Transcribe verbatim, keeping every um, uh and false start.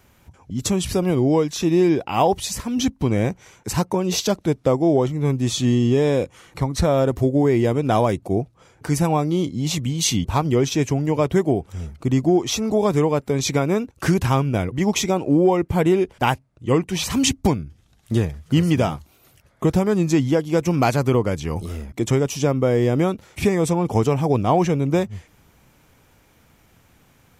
이천십삼 년 오월 칠일 아홉 시 삼십 분에 사건이 시작됐다고 워싱턴 디씨의 경찰의 보고에 의하면 나와 있고 그 상황이 이십이 시 밤 열 시에 종료가 되고 음. 그리고 신고가 들어갔던 시간은 그 다음 날 미국 시간 오월 팔일 낮 열두 시 삼십 분입니다. 예, 그렇다면 이제 이야기가 좀 맞아 들어가죠. 예. 저희가 취재한 바에 의하면 피해 여성은 거절하고 나오셨는데 음.